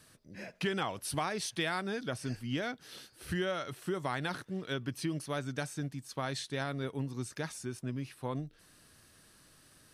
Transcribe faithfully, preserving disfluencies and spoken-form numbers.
Genau, zwei Sterne, das sind wir, für für Weihnachten, äh, beziehungsweise das sind die zwei Sterne unseres Gastes, nämlich von